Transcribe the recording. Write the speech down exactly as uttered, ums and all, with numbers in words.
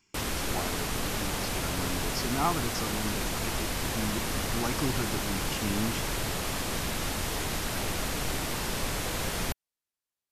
So now that it's unlimited, the likelihood that we change